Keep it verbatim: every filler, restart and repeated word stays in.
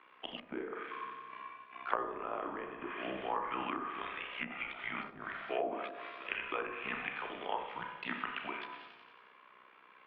Keep there. Carl and I ran into Omar Miller from the Hidden Youth Near Forest and invited him to come along for a different twist.